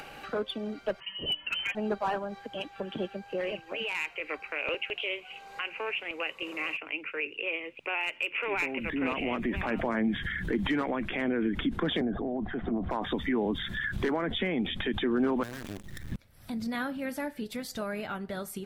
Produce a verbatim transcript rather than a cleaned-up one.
approaching the having the violence against them taken seriously. Reactive approach, which is unfortunately what the national inquiry is, but a proactive People approach. They do not want these well. pipelines. They do not want Canada to keep pushing this old system of fossil fuels. They want to change to, to renewable energy. And now here's our feature story on Bill C